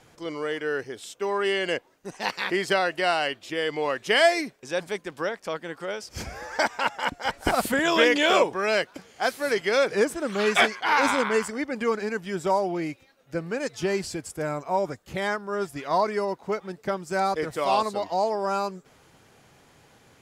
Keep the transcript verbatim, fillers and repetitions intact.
Oakland Raider historian. He's our guy, Jay Moore. Jay? Is that Vic the Brick talking to Chris? Feeling Vic you. The Brick. That's pretty good. Isn't it amazing? Isn't it amazing? We've been doing interviews all week. The minute Jay sits down, all the cameras, the audio equipment comes out. It's They're awesome. Following him all around.